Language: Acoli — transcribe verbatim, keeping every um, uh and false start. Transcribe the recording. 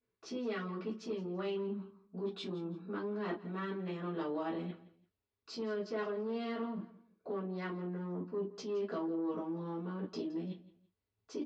Ci yamo ki ceng weng gucung ma ngat man neno lawote ceng ocako nyero kun yamo nongo pud tye ka wuro ngo ma otime ci